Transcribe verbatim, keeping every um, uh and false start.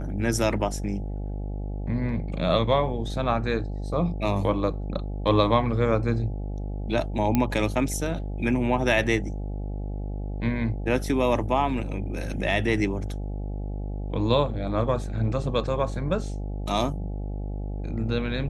نزل أربع سنين. مم، أربعة وسنة إعدادي صح؟ اه. ولا ولا أربعة من غير إعدادي؟ لا، ما هم كانوا خمسة منهم واحدة إعدادي. مم. دلوقتي بقى أربعة من- بإعدادي برضه. والله يعني أربع س... هندسة بقت أربع سنين بس؟ اه. ده من